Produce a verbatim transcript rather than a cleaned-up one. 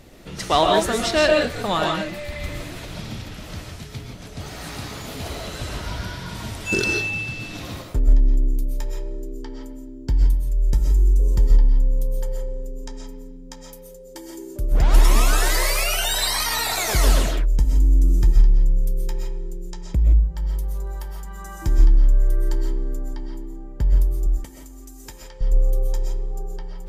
twelve or some shit? Come on.